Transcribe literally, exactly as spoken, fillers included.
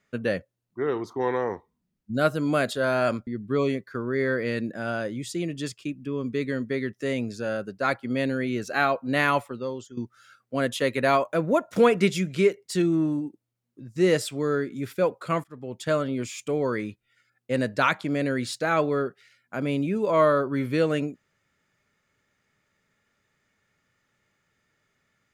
today? Good. What's going on? Nothing much. Um, your brilliant career, and uh, you seem to just keep doing bigger and bigger things. Uh, the documentary is out now for those who want to check it out. At what point did you get to this where you felt comfortable telling your story in a documentary style where, I mean, you are revealing